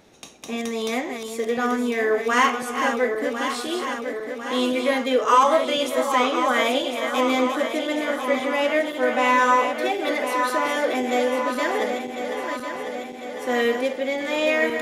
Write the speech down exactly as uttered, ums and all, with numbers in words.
And then sit it on your wax-covered cookie sheet. And you're going to do all of these the same way. And then put them in the refrigerator for about ten minutes or so, and they will be done. So dip it in there.